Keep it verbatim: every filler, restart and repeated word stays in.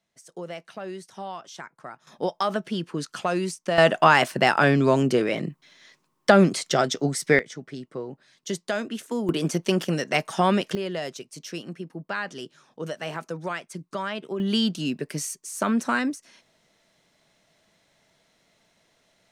or their closed heart chakra or other people's closed third eye for their own wrongdoing. Don't judge all spiritual people. Just don't be fooled into thinking that they're karmically allergic to treating people badly or that they have the right to guide or lead you, because sometimes